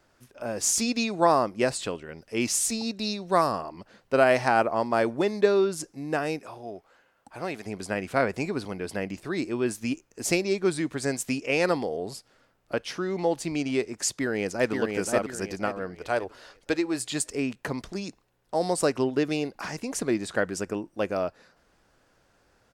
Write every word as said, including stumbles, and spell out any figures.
a C D ROM. Yes, children, a C D ROM that I had on my Windows nine. Oh, I don't even think it was ninety-five. I think it was Windows ninety-three. It was the San Diego Zoo presents The Animals, a true multimedia experience. I had to look this up because I did not remember the title, but it was just a complete, almost like living. I think somebody described it as like a like a